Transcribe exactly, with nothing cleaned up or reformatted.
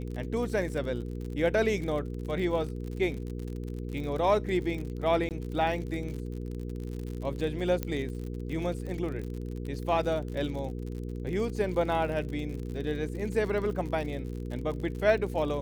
and two son Isabel he utterly ignored, for he was king. King over all creeping, crawling, flying things of Judge Miller's place, humans included. His father, Elmo, a huge Saint Bernard, had been the judge's inseparable companion, and Buckbeak fared to follow